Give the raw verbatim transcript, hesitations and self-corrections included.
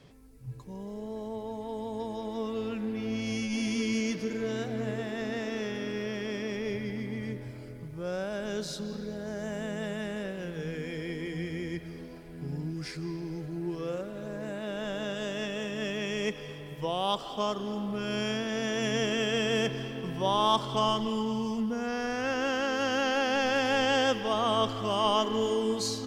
Call me drei, vesurei, ujuei, vacharume, vachanume, vacharus.